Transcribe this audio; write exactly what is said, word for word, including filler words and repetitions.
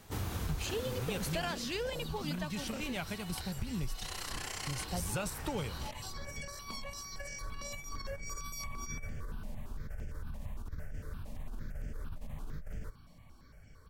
Вообще я не помню. Нет, старожилы не помню такого. Не дешевление, а хотя бы стабильность. С застоем.